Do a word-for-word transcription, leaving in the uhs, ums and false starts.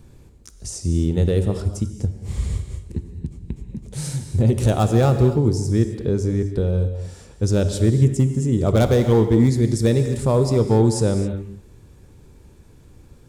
Es sind nicht einfache Zeiten. Nein, also ja, durchaus. Es wird, es wird, äh, es werden schwierige Zeiten sein. Aber eben, ich glaube, bei uns wird es weniger der Fall sein, obwohl es, ähm,